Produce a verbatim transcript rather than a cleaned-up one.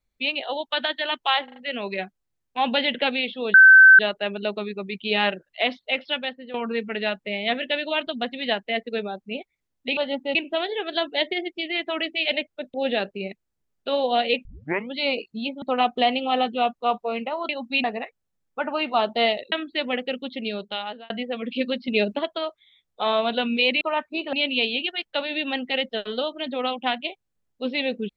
पियेंगे, और वो पता चला पांच दिन हो गया, वहां बजट का भी इशू हो जाता है, मतलब कभी कभी कि यार एक्स्ट्रा पैसे जोड़ने पड़ जाते हैं, या फिर कभी कभार तो बच भी जाते हैं, ऐसी कोई बात नहीं है। लेकिन वजह से, लेकिन समझ रहे हो, मतलब ऐसी ऐसी चीजें थोड़ी सी अनएक्सपेक्ट हो जाती है। तो अ, एक मुझे ये तो थोड़ा प्लानिंग वाला जो आपका पॉइंट है वो ओपिनियन लग रहा है। बट वही बात है, हमसे बढ़कर कुछ नहीं होता, आजादी से बढ़ के कुछ नहीं होता। तो अ, मतलब मेरी थोड़ा ठीक ओपिनियन यही है कि भाई कभी भी मन करे चल दो अपना जोड़ा उठा के, उसी में खुश